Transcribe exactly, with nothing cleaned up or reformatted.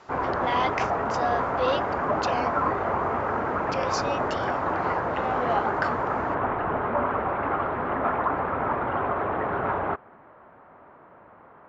like the big giant city, New York.